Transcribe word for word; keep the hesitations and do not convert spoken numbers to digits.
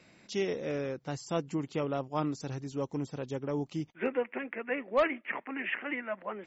چې تاسیسات جوړ کړي او افغان سرحدي ځواکونو سره جګړه وکړي. زه درته کدی غواړي چې خپل شخړې له افغانستان